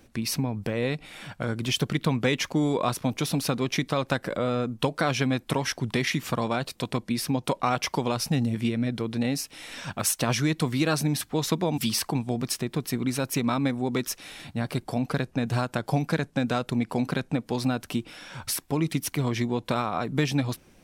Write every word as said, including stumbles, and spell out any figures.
písmo B, kdežto pri tom Bčku, aspoň čo som sa dočítal, tak dokážeme trošku dešifrovať toto písmo, to Ačko vlastne nevieme dodnes. A sťažuje to výrazným spôsobom výskum vôbec tejto civilizácie? Máme vôbec nejaké konkrétne dáta, konkrétne dátumy, konkrétne poznatky z politického života aj bežného